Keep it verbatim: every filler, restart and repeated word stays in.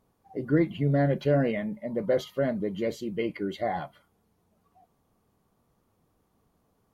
A great humanitarian and the best friend the Jessie Bakers have.